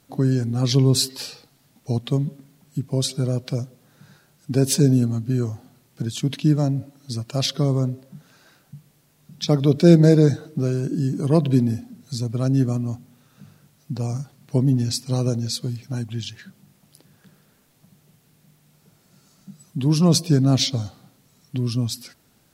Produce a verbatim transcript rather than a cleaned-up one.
koji je, nažalost, potom i posle rata decenijama bio prećutkivan, zataškavan, čak do te mere da je i rodbini zabranjivano da pominje stradanje svojih najbližih. Dužnost je naša, dužnost